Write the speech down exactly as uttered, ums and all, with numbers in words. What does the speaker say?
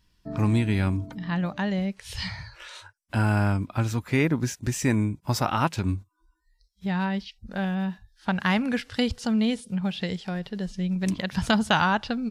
Hallo Miriam. Hallo Alex. Ähm, alles okay? Du bist ein bisschen außer Atem. Ja, ich äh, von einem Gespräch zum nächsten husche ich heute, deswegen bin ich etwas außer Atem.